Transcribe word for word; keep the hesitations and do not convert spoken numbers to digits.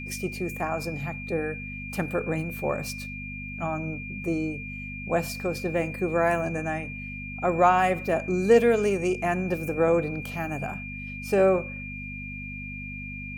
sixty-two thousand hectare temperate rainforest on the west coast of Vancouver Island, and I arrived at literally the end of the road in Canada. So